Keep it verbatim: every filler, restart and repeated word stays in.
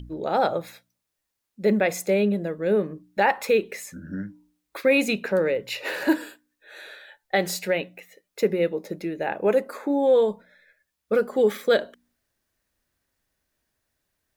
love, then by staying in the room, that takes mm-hmm. crazy courage and strength to be able to do that. What a cool, what a cool flip.